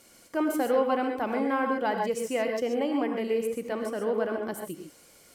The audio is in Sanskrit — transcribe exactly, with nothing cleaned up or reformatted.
इदं सरोवरं तमिळुनाडु राज्यस्य चेन्नै मण्डले स्थितं सरोवरम् अस्ति।